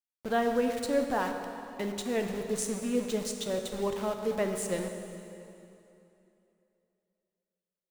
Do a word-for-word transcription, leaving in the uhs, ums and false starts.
But I waved her back and turned with a severe gesture toward Hartley Benson.